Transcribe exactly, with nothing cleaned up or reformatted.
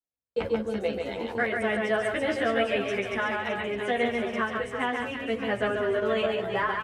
It looks amazing. Alright, so I just finished filming a TikTok. I did start a TikTok this past week because I was literally in that